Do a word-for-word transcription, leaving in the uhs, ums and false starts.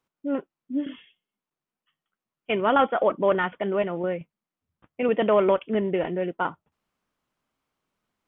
อืมเห็นว่าเราจะอดโบนัสกันด้วยนะเว้ยไม่รู้จะโดนลดเงินเดือนด้วยหรือเปล่า